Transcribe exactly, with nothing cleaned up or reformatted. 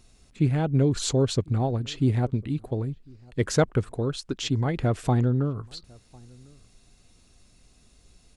He had no source of knowledge he hadn't equally, except, of course, that she might have finer nerves.